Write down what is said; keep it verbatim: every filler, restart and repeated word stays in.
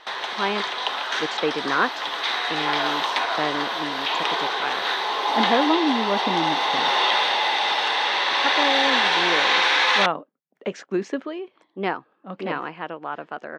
client, which they did not, and then we took it to trial. And how long were you working on that A couple years. case? Wow. Exclusively? No, Okay. no, I had a lot of other